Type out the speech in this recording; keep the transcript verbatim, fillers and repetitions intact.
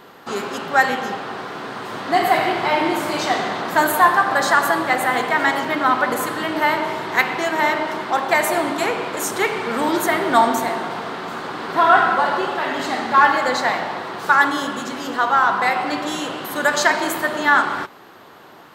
Equality. Then second administration, संस्था का प्रशासन कैसा है, क्या मैनेजमेंट वहाँ पर डिसिप्लिन है, एक्टिव है और कैसे उनके स्ट्रिक्ट रूल्स एंड नॉर्म्स हैं। थर्ड वर्किंग कंडीशन, कार्य दशाएँ, पानी, बिजली, हवा, बैठने की सुरक्षा की स्थितियाँ,